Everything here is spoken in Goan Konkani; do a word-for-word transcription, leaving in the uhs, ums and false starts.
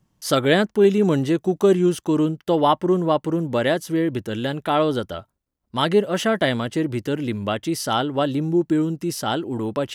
सगळ्यांत पयलीं म्हणजे कुकर यूज करून तो वापरून वापरून बऱ्याच वेळ भितरल्यान काळो जाता. मागीर अशा टायमाचेर भितर लिंबाची साल वा लिंबू पिळून ती साल उडोवपाची